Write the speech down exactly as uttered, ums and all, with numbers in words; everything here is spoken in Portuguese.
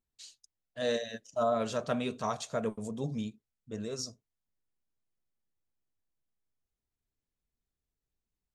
É, tá- já tá meio tarde, cara. Eu vou dormir, beleza?